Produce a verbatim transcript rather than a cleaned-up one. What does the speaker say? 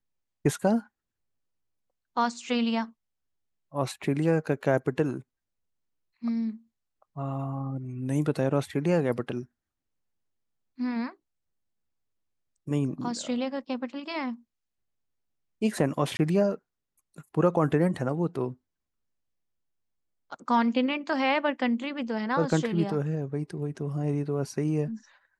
किसका? Australia. Australia का capital? हम्म आ, नहीं पता यार, ऑस्ट्रेलिया का कैपिटल हम्म नहीं। ऑस्ट्रेलिया का कैपिटल क्या है? एक सेकंड, ऑस्ट्रेलिया पूरा कॉन्टिनेंट है ना वो तो? कॉन्टिनेंट तो है पर कंट्री भी तो है ना और कंट्री भी तो ऑस्ट्रेलिया। है, वही तो वही तो हाँ, ये तो बात सही है।